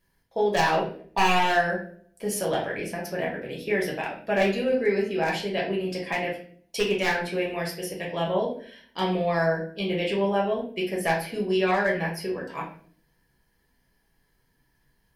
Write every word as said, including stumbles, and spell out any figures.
hold out are the celebrities. That's what everybody hears about. But I do agree with you, Ashley, that we need to kind of take it down to a more specific level, a more individual level, because that's who we are and that's who we're talking